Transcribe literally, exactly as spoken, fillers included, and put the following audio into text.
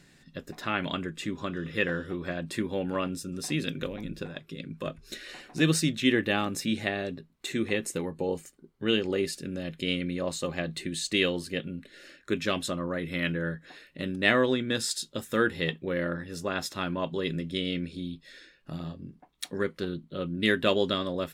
at the time, under two hundred hitter who had two home runs in the season going into that game. But I was able to see Jeter Downs. He had two hits that were both really laced in that game. He also had two steals, getting good jumps on a right-hander, and narrowly missed a third hit where his last time up late in the game, he um, ripped a, a near double down the left